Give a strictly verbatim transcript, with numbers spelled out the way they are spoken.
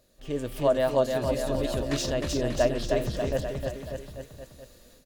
Käse vor der Haustür, siehst du mich und mich schneit dir in deine Steine.